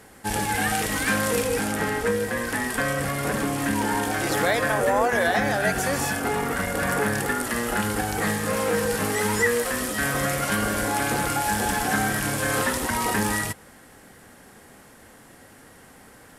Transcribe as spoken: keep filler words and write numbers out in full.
He's right in the water, eh, Alexis?